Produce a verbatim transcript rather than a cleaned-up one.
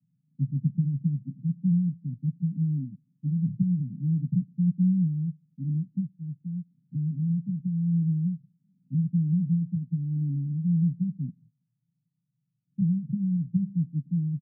If you could put ourselves, what's your next step? What's your area? We need to say that. We need to put stuff in our life. We're not too special. We're not going to die anymore. We're not going to live like that guy anymore. We're going to live different. So not putting a distance between us